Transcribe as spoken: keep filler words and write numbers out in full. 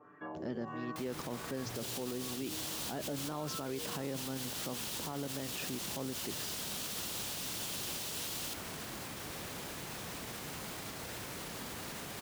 At a media conference the following week, I announced my retirement from parliamentary politics.